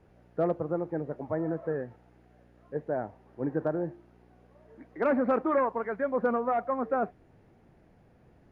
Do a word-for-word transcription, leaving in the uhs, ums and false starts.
todas las personas que nos acompañan este, esta bonita tarde. Gracias, Arturo, porque el tiempo se nos va. ¿Cómo estás?